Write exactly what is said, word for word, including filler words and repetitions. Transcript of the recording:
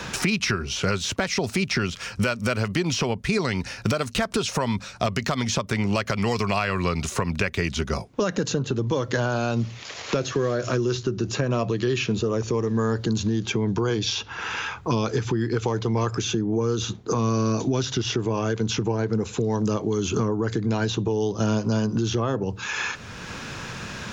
features, uh, special features that, that have been so appealing that have kept us from uh, becoming something like a Northern Ireland from decades ago? Well, that gets into the book, and that's where I, I listed the ten obligations that I thought Americans need to embrace uh, if we if our democracy was uh, was to survive and survive in a form that was uh, recognizable and, and desirable.